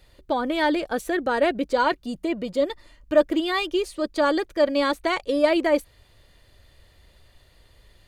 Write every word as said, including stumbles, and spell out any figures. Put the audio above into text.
पौने आह्‌ले असर बारै बिचार कीते बिजन प्रक्रियाएं गी स्वचालत करने आस्तै एआई दा इस्तेमाल